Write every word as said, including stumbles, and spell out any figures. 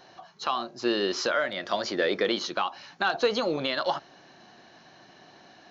创是十二年同期的一个历史高。那最近五年哇。